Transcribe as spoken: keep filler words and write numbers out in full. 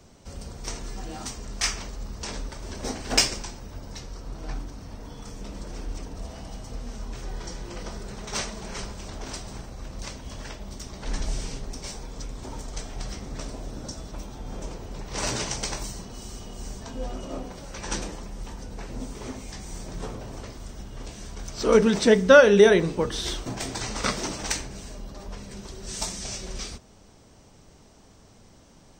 So it will check the L D R inputs.